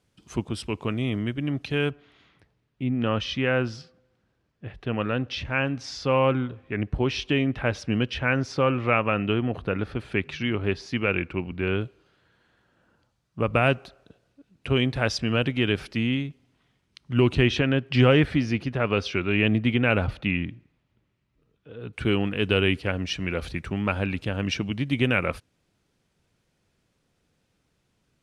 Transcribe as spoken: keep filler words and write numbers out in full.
فوکوس بکنیم میبینیم که این ناشی از احتمالاً چند سال، یعنی پشت این تصمیم چند سال روندهای مختلف فکری و حسی برای تو بوده و بعد تو این تصمیم رو گرفتی، لوکیشن جای فیزیکی عوض شده، یعنی دیگه نرفتی توی اون اداره‌ای که همیشه میرفتی، تو اون محلی که همیشه بودی دیگه نرفتی.